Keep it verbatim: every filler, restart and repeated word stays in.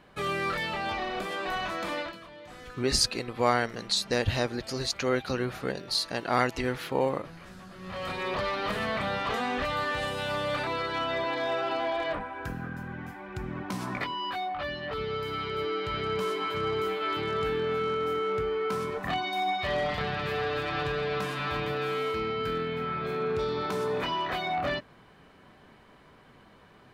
Risk environments that have little historical reference and are therefore